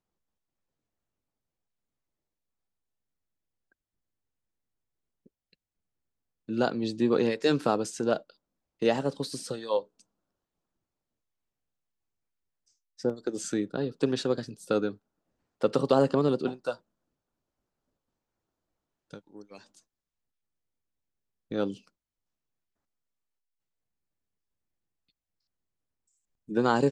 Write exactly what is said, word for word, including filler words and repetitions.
لا مش دي بقى، هي تنفع بس لا. هي حاجة تخص الصياد. شبكة الصيد، أيوة بترمي الشبكة عشان تستخدمها. طب تاخد واحدة كمان ولا تقول أنت؟ طب قول واحدة. يلا. ده أنا